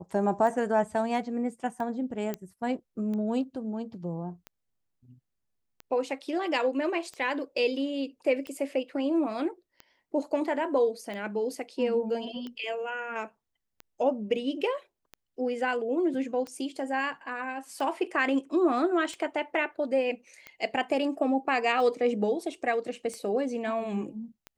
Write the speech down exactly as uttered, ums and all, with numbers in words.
Foi uma pós-graduação em administração de empresas. Foi muito, muito boa. Poxa, que legal. O meu mestrado, ele teve que ser feito em um ano por conta da bolsa, né? A bolsa que eu ganhei, ela obriga os alunos, os bolsistas, a, a só ficarem um ano, acho que até para poder, é, para terem como pagar outras bolsas para outras pessoas e não